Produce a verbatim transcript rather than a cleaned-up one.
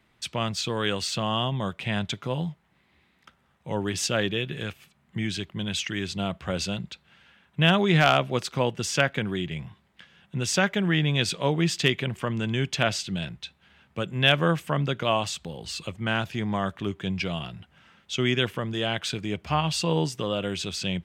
sponsorial psalm or canticle, or recited if music ministry is not present. Now we have what's called the second reading. And the second reading is always taken from the New Testament, but never from the Gospels of Matthew, Mark, Luke, and John. So either from the Acts of the Apostles, the letters of Saint